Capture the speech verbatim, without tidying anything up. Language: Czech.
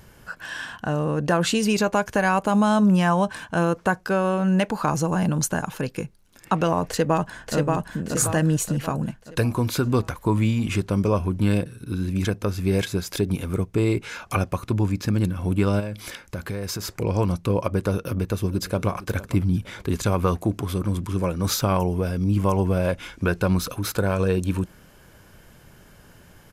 Další zvířata, která tam měl, tak nepocházela jenom z té Afriky. A byla třeba, třeba, třeba z té místní fauny. Ten koncept byl takový, že tam byla hodně zvířata, zvěř ze střední Evropy, ale pak to bylo víceméně nahodilé. Také se spoléhalo na to, aby ta, aby ta zoologická byla atraktivní. Takže třeba velkou pozornost vzbuzovaly nosálové, mívalové, byly tam z Austrálie, divu.